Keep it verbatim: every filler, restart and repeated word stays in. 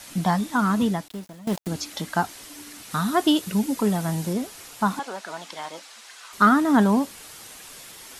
டல்லா ஆதி லக்கேஜ் எல்லாம் எடுத்து வச்சுட்டு இருக்கா. ஆதி ரூமுக்குள்ள வந்து பார்வை கவனிக்கிறாரு. ஆனாலும்